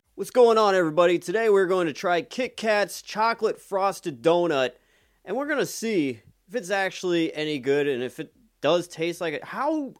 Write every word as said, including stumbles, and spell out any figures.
What's going on, everybody? Today we're going to try Kit Kat's chocolate frosted donut, and we're going to see if it's actually any good and if it does taste like it. How